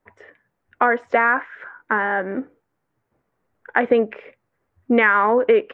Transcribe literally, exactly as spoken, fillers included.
our staff. Um, I think now it